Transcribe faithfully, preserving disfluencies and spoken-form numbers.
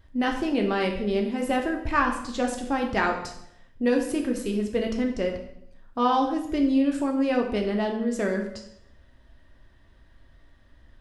Nothing, in my opinion, has ever passed to justify doubt. No secrecy has been attempted. All has been uniformly open and unreserved.